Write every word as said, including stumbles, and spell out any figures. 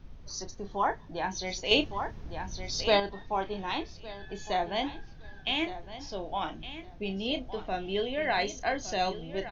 sixty-four. The answer is eight. The answer is square root of forty-nine is seven, and so on. We need to familiarize ourselves with